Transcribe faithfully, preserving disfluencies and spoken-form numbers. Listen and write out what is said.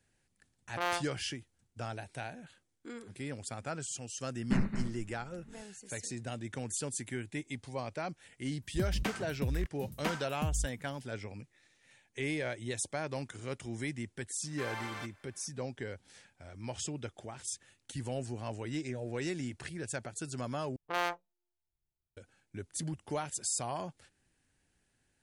à piocher dans la terre. Mm. OK, on s'entend, là, ce sont souvent des mines illégales. Ben oui, c'est fait ça. Que c'est dans des conditions de sécurité épouvantables. Et ils piochent toute la journée pour un dollar cinquante la journée. Et euh, ils espèrent donc retrouver des petits, euh, des, des petits donc euh, euh, morceaux de quartz qui vont vous renvoyer. Et on voyait les prix là, à partir du moment où euh, le petit bout de quartz sort.